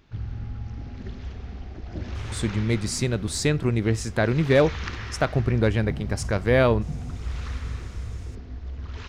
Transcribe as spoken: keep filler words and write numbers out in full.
O curso de Medicina do Centro Universitário Univel está cumprindo a agenda aqui em Cascavel.